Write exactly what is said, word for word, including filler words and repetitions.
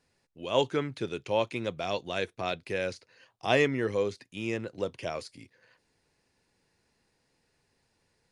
Welcome to the Talking About Life podcast. I am your host, Ian Lepkowski.